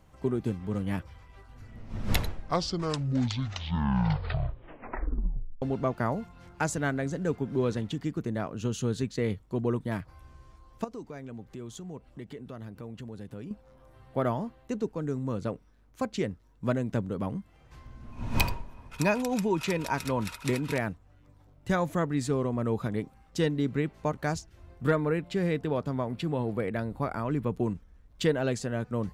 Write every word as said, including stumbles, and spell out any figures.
của đội tuyển Bồ Đào Nha. Arsenal mùa dịch. Trong một báo cáo, Arsenal đang dẫn đầu cuộc đua giành chữ ký của tiền đạo Joshua Zirkzee của Bologna. Pháo thủ của anh là mục tiêu số một để kiện toàn hàng công trong mùa giải tới. Qua đó, tiếp tục con đường mở rộng, phát triển và nâng tầm đội bóng. Ngã ngũ vụ trên Arnold đến Real. Theo Fabrizio Romano khẳng định trên Debrief Podcast, Real Madrid chưa hề từ bỏ tham vọng trước mùa hậu vệ đang khoác áo Liverpool trên Alexander Arnold